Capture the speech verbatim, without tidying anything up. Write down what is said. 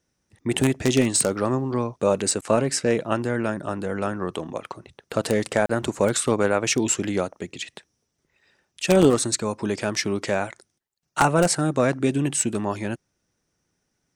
میتونید پیج اینستاگراممون رو به آدرس فارکس وی آندرلاین آندرلاین رو دنبال کنید تا ترید کردن تو فارکس رو به روش اصولی یاد بگیرید. چرا درست نیست که با پول کم شروع کرد؟ اول از همه باید بدونید سود ماهیانه